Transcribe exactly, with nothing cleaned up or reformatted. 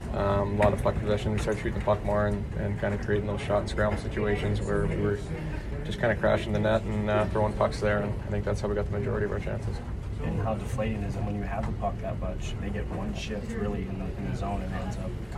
Um, a lot of puck possession, we started shooting the puck more and, and kind of creating those shot and scramble situations where we were just kind of crashing the net and uh, throwing pucks there, and I think that's how we got the majority of our chances. And how deflating is it when you have the puck that much? They get one shift really in the, in the zone and it ends up